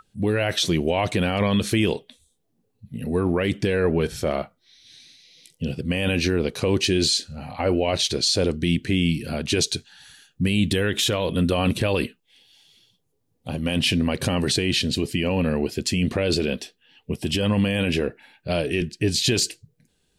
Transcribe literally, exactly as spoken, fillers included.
we're actually walking out on the field. You know, we're right there with, uh, you know, the manager, the coaches. Uh, I watched a set of B P, uh, just me, Derek Shelton, and Don Kelly. I mentioned my conversations with the owner, with the team president, with the general manager. Uh, it, it's just